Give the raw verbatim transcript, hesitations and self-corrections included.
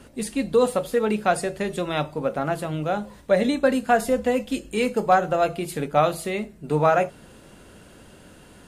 इसकी दो सबसे बड़ी खासियत है जो मैं आपको बताना चाहूंगा। पहली बड़ी खासियत है कि एक बार दवा की छिड़काव से दोबारा